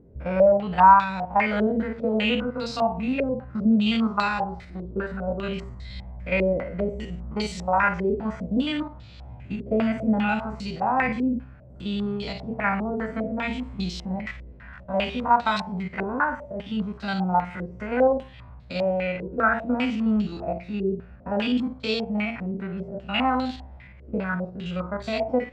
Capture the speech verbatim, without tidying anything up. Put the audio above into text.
É o da Tailândia, que eu lembro que eu só via os meninos lá, os colecionadores é, desse, desses lados aí conseguindo, e tem assim na maior facilidade, e aqui para nós é sempre mais difícil, né? Aí aqui na parte de trás, aqui indicando lá o sorteio, é, o que eu acho mais lindo é que, além de ter, né, a entrevista com ela, tem a música de Local Catcher,